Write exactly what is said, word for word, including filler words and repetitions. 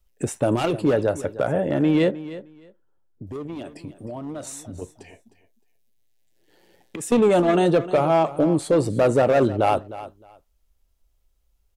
इस्तेमाल किया जा सकता है, यानी ये देवियां थी, मुअन्नस बुत थे। इसीलिए उन्होंने जब कहा उमसुस बजरल लात,